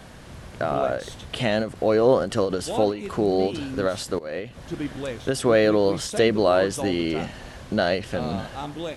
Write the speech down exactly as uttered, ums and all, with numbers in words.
uh, can of oil until it is fully cooled the rest of the way. This way it'll stabilize the knife and